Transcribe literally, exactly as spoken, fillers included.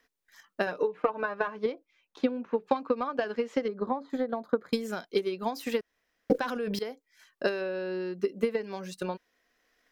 euh, aux formats variés, qui ont pour point commun d'adresser les grands sujets de l'entreprise et les grands sujets par le biais euh, d'événements justement.